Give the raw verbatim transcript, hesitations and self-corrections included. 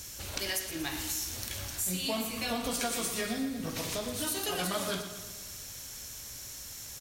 de las primarias. Sí, ¿Cuántos casos tienen reportados? Nosotros además de